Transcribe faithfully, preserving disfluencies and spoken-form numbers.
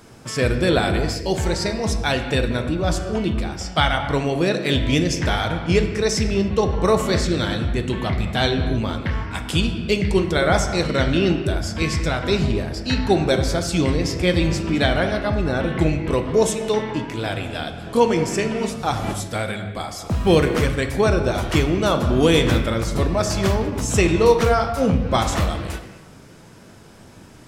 Cerdelares ofrecemos alternativas únicas para promover el bienestar y el crecimiento profesional de tu capital humano. Aquí encontrarás herramientas, estrategias y conversaciones que te inspirarán a caminar con propósito y claridad. Comencemos a ajustar el paso, porque recuerda que una buena transformación se logra un paso a la vez.